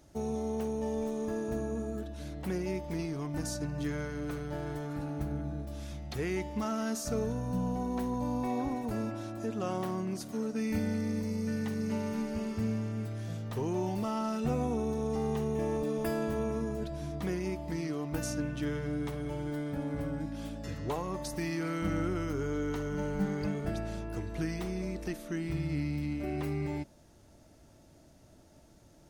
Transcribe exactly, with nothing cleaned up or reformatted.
Lord, make me your messenger. Take my soul, it longs for thee. Oh my Lord, make me your messenger that walks the earth completely free.